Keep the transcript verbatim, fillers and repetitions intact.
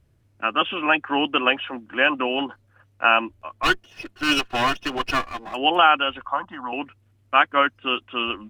Uh, this is Link Road that links from Glendolan um, out through the forest, which are, um, I will add as a county road, back out to, to